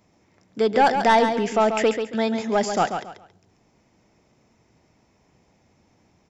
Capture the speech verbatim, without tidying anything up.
The dog died before treatment was sought.